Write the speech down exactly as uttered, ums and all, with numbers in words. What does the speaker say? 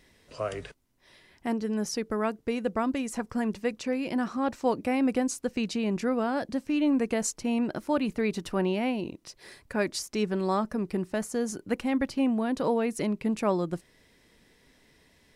played. And in the Super Rugby, the Brumbies have claimed victory in a hard-fought game against the Fijian Drua, defeating the guest team forty-three to twenty-eight. Coach Stephen Larkham confesses the Canberra team weren't always in control of the